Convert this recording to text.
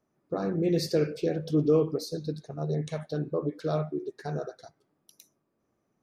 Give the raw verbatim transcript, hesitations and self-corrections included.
Prime Minister Pierre Trudeau presented Canadian captain Bobby Clarke with the Canada Cup.